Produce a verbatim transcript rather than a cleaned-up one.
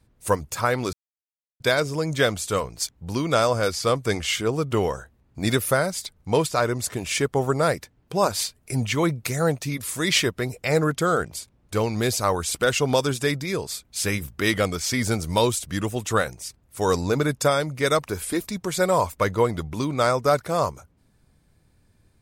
From timeless, dazzling gemstones, Blue Nile has something she'll adore. Need it fast? Most items can ship overnight. Plus, enjoy guaranteed free shipping and returns. Don't miss our special Mother's Day deals. Save big on the season's most beautiful trends. For a limited time, get up to fifty percent off by going to Blue Nile dot com.